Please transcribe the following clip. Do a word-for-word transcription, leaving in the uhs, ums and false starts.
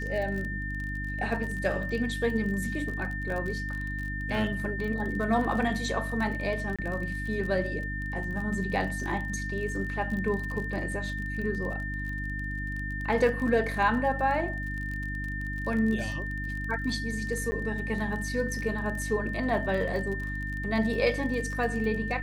ähm, habe jetzt da auch dementsprechend den Musikgeschmack, glaube ich, ja. ähm, von denen dann übernommen, aber natürlich auch von meinen Eltern, glaube ich, viel, weil die, also wenn man so die ganzen alten C Ds und Platten durchguckt, dann ist ja schon viel so alter, cooler Kram dabei. Und ja. ich frage mich, wie sich das so über Generation zu Generation ändert, weil also, wenn dann die Eltern, die jetzt quasi Lady Gaga